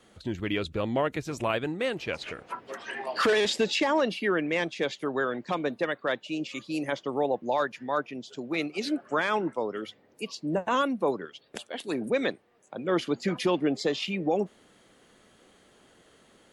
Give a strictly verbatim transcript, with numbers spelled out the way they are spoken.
News Radio's Bill Marcus is live in Manchester. Chris, the challenge here in Manchester, where incumbent Democrat Jeanne Shaheen has to roll up large margins to win, isn't brown voters, it's non-voters, especially women. A nurse with two children says she won't